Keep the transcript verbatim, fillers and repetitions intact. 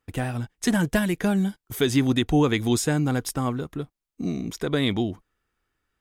Calcaire, là. Tu sais, dans le temps à l'école, là, vous faisiez vos dépôts avec vos scènes dans la petite enveloppe, là. Hum, c'était bien beau.